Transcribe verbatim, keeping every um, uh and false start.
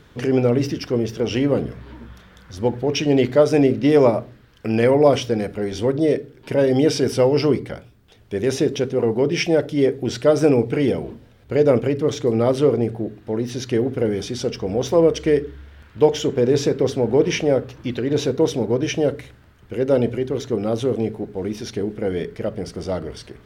kriminalističkom istraživanju zbog počinjenih kaznenih djela neovlaštene proizvodnje krajem mjeseca ožujka pedesetčetverogodišnjak je uz kaznenu prijavu predan pritvorskom nadzorniku Policijske uprave Sisačko-moslavačke, dok su pedesetosmogodišnjak i tridesetosmogodišnjak predani pritvorskom nadzorniku Policijske uprave Krapinsko-zagorske.